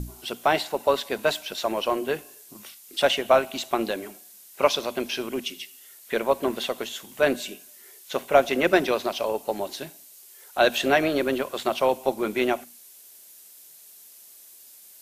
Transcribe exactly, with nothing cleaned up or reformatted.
że państwo polskie wesprze samorządy w czasie walki z pandemią. Proszę zatem przywrócić pierwotną wysokość subwencji, co wprawdzie nie będzie oznaczało pomocy, ale przynajmniej nie będzie oznaczało pogłębienia